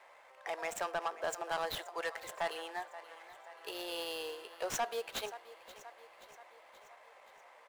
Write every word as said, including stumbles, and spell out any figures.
a imersão das mandalas de cura cristalina. E eu sabia que tinha